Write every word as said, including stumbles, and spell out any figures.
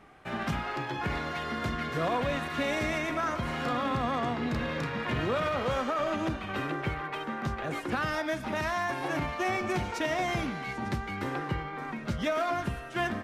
You always came out strong. Whoa. As time has passed and things have changed, your